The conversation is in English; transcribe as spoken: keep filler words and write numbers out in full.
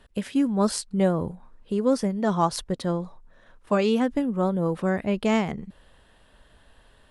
If you must know, he was in the hospital, for he had been run over again.